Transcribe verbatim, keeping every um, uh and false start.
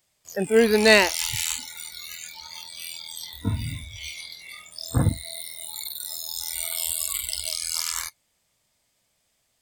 and through the net.